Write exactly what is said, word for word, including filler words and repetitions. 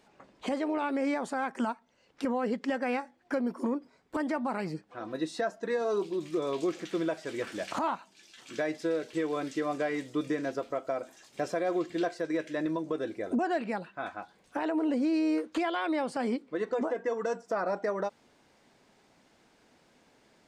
ह्याच्यामुळं आम्ही हे व्यवसाय आखला की बाबा इथल्या गाया कमी करून पंजाब भरायचं. हां, म्हणजे शास्त्रीय गोष्टी तुम्ही लक्षात घेतल्या. हां, गायचं ठेवण किंवा गाई दूध देण्याचा प्रकार ह्या सगळ्या गोष्टी लक्षात घेतल्या आणि मग बदल केला. बदल केला. हां हां, आयला म्हणलं ही केला आम्ही व्यवसाय. म्हणजे कष्ट तेवढंच, चारा तेवढा.